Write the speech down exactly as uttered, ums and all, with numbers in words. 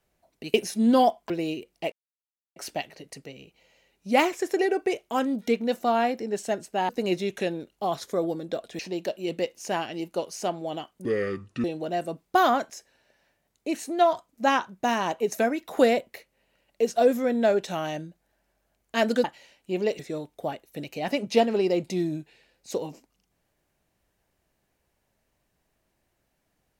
It's not really expected to be. Yes, it's a little bit undignified in the sense that the thing is you can ask for a woman doctor, actually got your bits out and you've got someone up there doing whatever, but it's not that bad. It's very quick. It's over in no time. And the good you've lit if you're quite finicky. I think generally they do sort of